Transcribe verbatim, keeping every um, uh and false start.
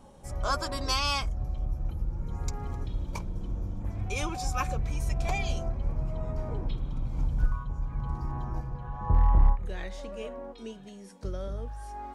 Other than that, it was just like a piece of cake. Guys, she gave me these gloves